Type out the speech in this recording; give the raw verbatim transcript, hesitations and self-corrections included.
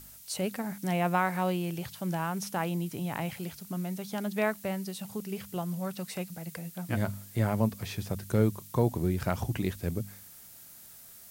Zeker. Nou ja, waar haal je je licht vandaan? Sta je niet in je eigen licht op het moment dat je aan het werk bent? Dus een goed lichtplan hoort ook zeker bij de keuken. Ja, ja, ja, want als je staat te keuken, koken wil je graag goed licht hebben.